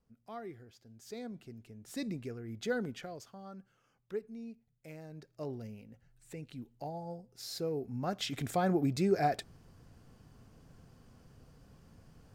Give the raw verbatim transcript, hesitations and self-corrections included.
Ari Hurston, Sam Kinkin, Sydney Guillory, Jeremy Charles Hahn, Brittany, and Elaine. Thank you all so much. You can find what we do at